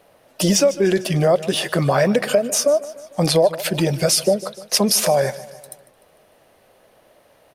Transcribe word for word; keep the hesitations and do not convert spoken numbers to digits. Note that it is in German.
Dieser bildet die nördliche Gemeindegrenze und sorgt für die Entwässerung zum Thai.